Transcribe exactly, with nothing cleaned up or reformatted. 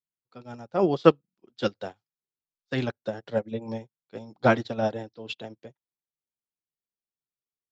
का गाना था वो सब चलता है। सही लगता है ट्रैवलिंग में, कहीं गाड़ी चला रहे हैं तो उस टाइम पे।